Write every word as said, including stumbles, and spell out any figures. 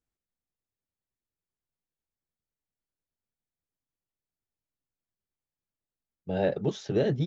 ما بص بقى، دي